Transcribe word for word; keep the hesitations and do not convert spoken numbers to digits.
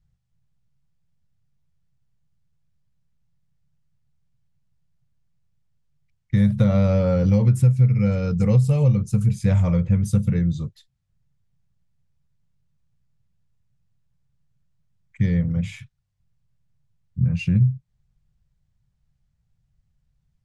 يعني انت اللي هو بتسافر دراسة ولا بتسافر سياحة ولا بتحب تسافر ايه بالظبط؟ اوكي ماشي. ماشي.